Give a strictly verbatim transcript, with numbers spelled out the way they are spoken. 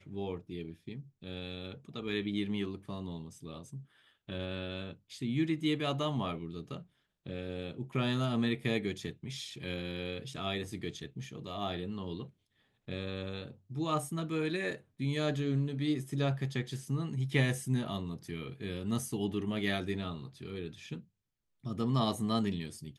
War diye bir film. Ee, bu da böyle bir yirmi yıllık falan olması lazım. Ee, işte Yuri diye bir adam var burada da. Ee, Ukrayna Amerika'ya göç etmiş. Ee, işte ailesi göç etmiş. O da ailenin oğlu. Ee, bu aslında böyle dünyaca ünlü bir silah kaçakçısının hikayesini anlatıyor. Ee, nasıl o duruma geldiğini anlatıyor. Öyle düşün. Adamın ağzından dinliyorsun